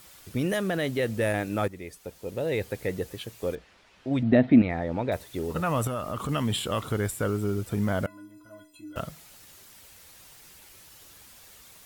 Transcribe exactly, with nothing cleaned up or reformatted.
mindenben egyet, de nagy részt akkor beleértek egyet, és akkor úgy definiálja magát, hogy jó. Akkor nem, az a, akkor nem is akkor részszerveződött, hogy merre menjünk, hanem hogy kivel.